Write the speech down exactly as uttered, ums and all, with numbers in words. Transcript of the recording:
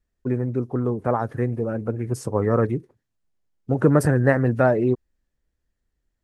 واليومين دول كله طالعه ترند بقى البانكيك الصغيره دي. ممكن مثلا نعمل بقى ايه،